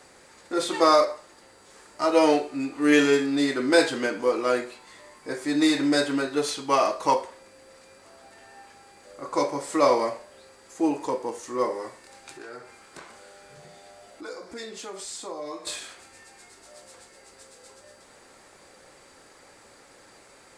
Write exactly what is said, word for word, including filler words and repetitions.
That's about, I don't really need a measurement, but like if you need a measurement, just about a cup, a cup of flour, full cup of flour, yeah. Little pinch of salt.